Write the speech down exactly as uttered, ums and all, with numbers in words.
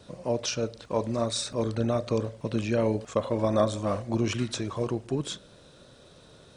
Odszedł od nas ordynator oddziału, fachowa nazwa gruźlicy i chorób płuc.